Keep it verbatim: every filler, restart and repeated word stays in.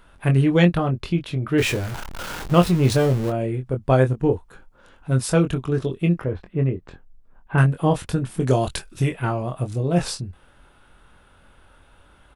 And he went on teaching Grisha, not in his own way, but by the book, and so took little interest in it, and often forgot the hour of the lesson.